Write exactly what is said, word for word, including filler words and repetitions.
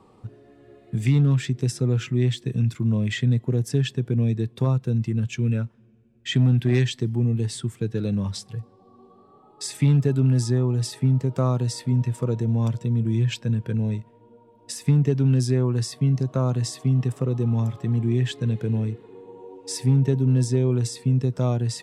Vino și te sălășluiește întru noi și ne curățește pe noi de toată întinăciunea și mântuiește bunurile sufletele noastre. Sfinte Dumnezeule, Sfinte tare, Sfinte fără de moarte, miluiește-ne pe noi. Sfinte Dumnezeule, Sfinte tare, Sfinte fără de moarte, miluiește-ne pe noi. Sfinte Dumnezeule, Sfinte tare,